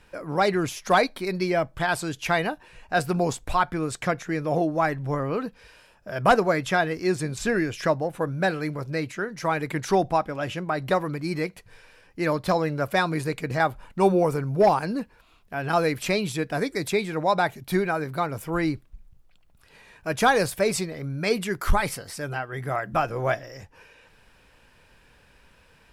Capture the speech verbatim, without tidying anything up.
writers' strike, India passes China as the most populous country in the whole wide world. Uh, by the way, China is in serious trouble for meddling with nature, trying to control population by government edict, you know, telling the families they could have no more than one. And now they've changed it. I think they changed it a while back to two. Now they've gone to three. Uh, China is facing a major crisis in that regard, by the way.